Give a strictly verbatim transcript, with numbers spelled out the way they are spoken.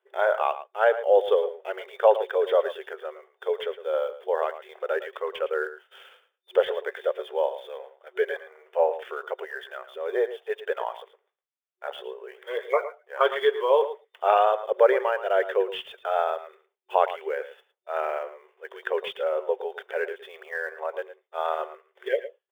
I, I, I'm also, I mean, he calls me coach, obviously, because I'm coach of the floor hockey team, but I do coach other Special Olympic stuff as well. So I've been involved for a couple years now. So it's it's been awesome. Absolutely. Yeah. How'd you get involved? Um, a buddy of mine that I coached um, hockey with, um, like we coached a local competitive team here in London. Um, yeah.